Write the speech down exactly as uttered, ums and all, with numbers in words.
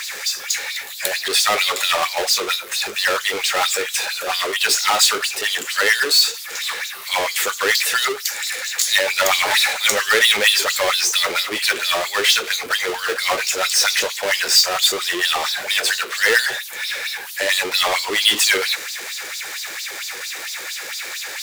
And we started with uh, also the, the air being trafficked. Uh, we just asked for continued prayers um, for breakthrough. And uh, I'm really amazed what God has done. That we could uh, worship and bring the word of God into that central point is absolutely uh, an answer to prayer. And uh, we need to